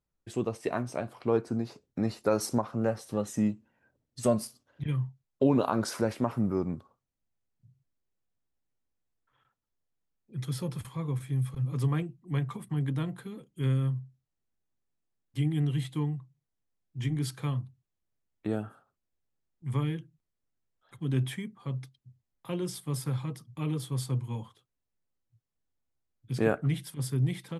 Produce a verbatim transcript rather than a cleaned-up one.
so, dass die Angst einfach Leute nicht, nicht das machen lässt, was sie sonst Ja. ohne Angst vielleicht machen würden. Interessante Frage auf jeden Fall. Also mein, mein Kopf, mein Gedanke äh, ging in Richtung Genghis Khan, Ja, weil, guck mal, der Typ hat alles, was er hat, alles, was er braucht. Es gibt ja, nichts, was er nicht hat.